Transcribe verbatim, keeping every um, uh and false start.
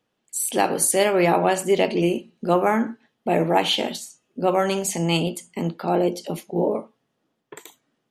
Slavoserbia was directly governed by Russia's governing Senate and College of War.